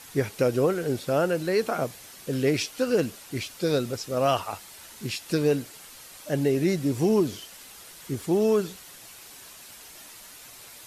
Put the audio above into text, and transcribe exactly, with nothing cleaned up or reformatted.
يحتاجون الإنسان اللي يتعب، اللي يشتغل يشتغل بس براحة، يشتغل أنه يريد يفوز يفوز